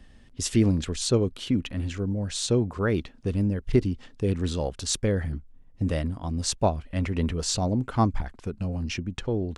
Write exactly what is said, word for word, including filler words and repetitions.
His feelings were so acute and his remorse so great that in their pity they had resolved to spare him, and then, on the spot, entered into a solemn compact that no one should be told.